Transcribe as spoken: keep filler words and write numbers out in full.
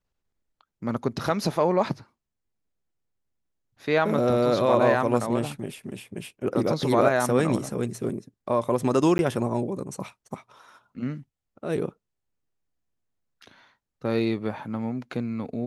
ما انا كنت خمسة في اول واحدة. في إيه يا عم، انت اه هتنصب عليا اه يا آه، عم من خلاص اولها. مش مش مش مش انت يبقى هتنصب عليا يبقى يا عم من ثواني اولها. ثواني ثواني. اه خلاص، ما ده دوري عشان اعوض انا، صح صح. امم. ايوه. طيب احنا ممكن نقول